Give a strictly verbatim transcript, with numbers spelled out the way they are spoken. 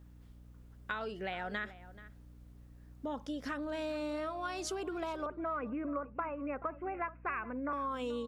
เอาอีกแล้วนะบอกกี่ครั้งแล้วไอ้ช่วยดูแลรถหน่อยยืมรถไปเนี่ยก็ช่วยรักษามันหน่อย